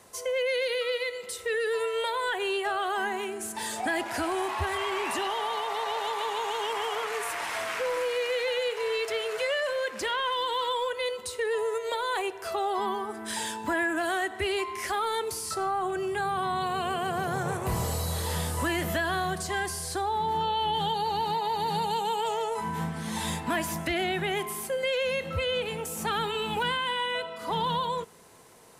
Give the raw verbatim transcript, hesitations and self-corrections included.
Into my eyes like open doors, leading you down into my core, where I'd become so numb without a soul. My spirit sleeping somewhere cold.